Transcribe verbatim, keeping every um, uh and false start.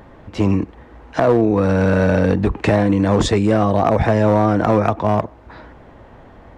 أو دكان أو سيارة أو حيوان أو عقار.